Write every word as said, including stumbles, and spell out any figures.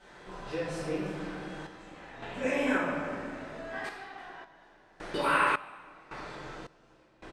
Jesse. Bam! Wow!